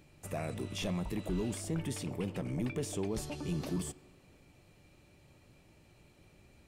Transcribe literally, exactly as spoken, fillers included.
O estado já matriculou cento e cinquenta mil pessoas em cursos